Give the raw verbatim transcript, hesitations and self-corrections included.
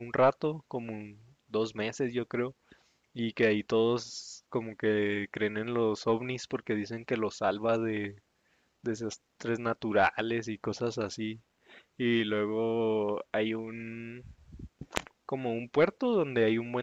un rato, como un- dos meses yo creo, y que ahí todos como que creen en los ovnis porque dicen que los salva de desastres naturales y cosas así. Y luego hay un como un puerto donde hay un buen